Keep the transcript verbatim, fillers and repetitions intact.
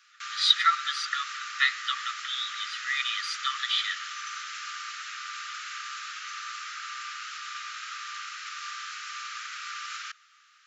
The stroboscope effect on the ball is really astonishing.